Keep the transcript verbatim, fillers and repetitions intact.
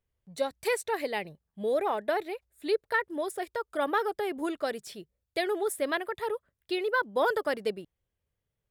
ଯଥେଷ୍ଟ ହେଲାଣି, ମୋର ଅର୍ଡର୍‌ରେ ଫ୍ଲିପ୍‌କାର୍ଟ୍ ମୋ ସହିତ କ୍ରମାଗତ ଏ ଭୁଲ୍ କରିଛି, ତେଣୁ ମୁଁ ସେମାନଙ୍କଠାରୁ କିଣିବା ବନ୍ଦ କରିଦେବି।